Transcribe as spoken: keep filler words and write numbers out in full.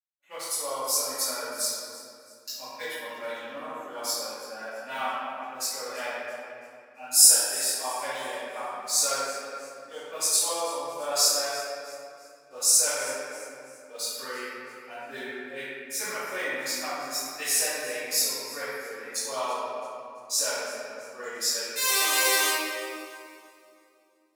plus twelve semitones on pitch modulation, run all three oscillators there. Now let's go ahead and set this arpeggiating pattern. So we go plus twelve on the first step, plus seven, plus three, and do a similar thing, just kind of this descending sort of riff, really. twelve, seven, three, so